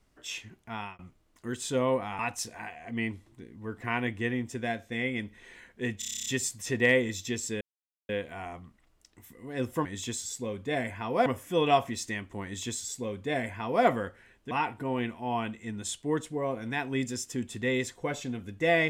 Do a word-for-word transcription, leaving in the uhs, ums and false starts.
um, or so. Uh, it's, I mean, we're kind of getting to that thing, and it's just today is just a, a um, from it's just a slow day. However, from a Philadelphia standpoint, it's just a slow day. However, there's a lot going on in the sports world, and that leads us to today's question of the day.